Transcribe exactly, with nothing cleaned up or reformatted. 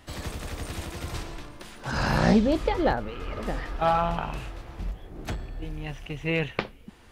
Ay, vete a la verga. Ah, tenías que ser.